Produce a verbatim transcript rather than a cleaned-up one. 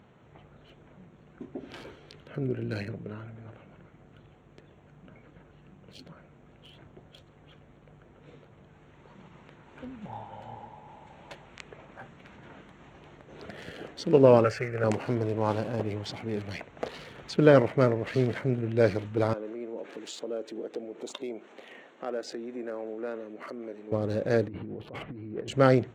الحمد لله رب العالمين. صلى الله على سيدنا محمد وعلى آله وصحبه أجمعين. بسم الله الرحمن الرحيم. الحمد لله رب العالمين، وأفضل الصلاة وأتم التسليم على سيدنا ومولانا محمد وعلى آله وصحبه أجمعين.